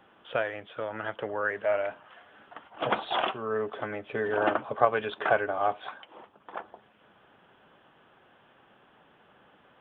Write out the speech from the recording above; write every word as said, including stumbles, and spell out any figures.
siding, so I'm going to have to worry about a, a screw coming through here. I'll probably just cut it off.